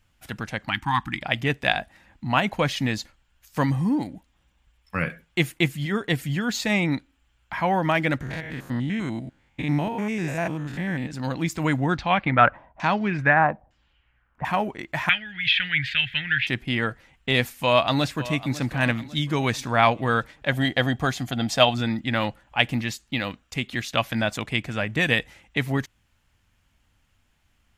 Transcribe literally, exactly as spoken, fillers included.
to protect my property. I get that. My question is, from who? Right. If if you're if you're saying, how am I going to protect it from you? In what way is that libertarianism, or at least the way we're talking about it? How is that? How how are we showing self-ownership here? If uh, unless we're taking uh, unless some kind of egoist route where every every person for themselves, and you know, I can just you know take your stuff and that's okay because I did it. If we're